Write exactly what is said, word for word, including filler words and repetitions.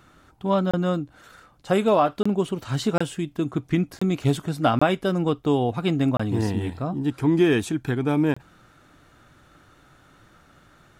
또 하나는 자기가 왔던 곳으로 다시 갈 수 있던 그 빈틈이 계속해서 남아있다는 것도 확인된 거 아니겠습니까? 네, 이제 경계 실패, 그다음에